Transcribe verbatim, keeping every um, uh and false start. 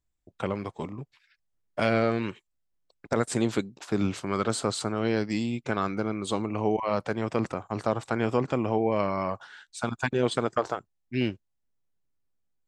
والكلام ده كله. أم... ثلاث سنين في في ال- في المدرسة الثانوية دي كان عندنا النظام اللي هو تانية وتالتة. هل تعرف تانية وتالتة؟ اللي هو سنة تانية وسنة تالتة.